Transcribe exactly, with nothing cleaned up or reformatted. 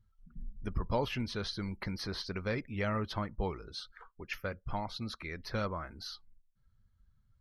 The propulsion system consisted of eight Yarrow-type boilers, which fed Parsons geared turbines.